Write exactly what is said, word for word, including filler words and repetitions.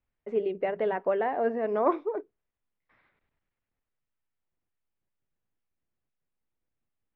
y limpiarte la cola, o sea, no.